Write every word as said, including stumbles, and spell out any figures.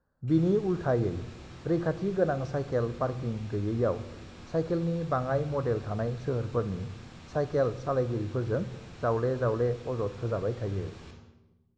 बिनि उल्थायै रैखाथि गोनां साइकेल पार्किं गैयैयाव साइकेलनि बाङाइ मडेल थानाय सोहोरफोरनि साइकेल सालायगिरिफोरजों जावले-जावले अजद होजाबाय थायो।